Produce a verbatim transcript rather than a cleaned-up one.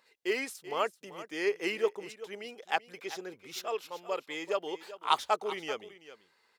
এই স্মার্ট টিভিতে এই রকম স্ট্রিমিং অ্যাপ্লিকেশনের বিশাল সম্ভার পেয়ে যাব আশা করিনি আমি।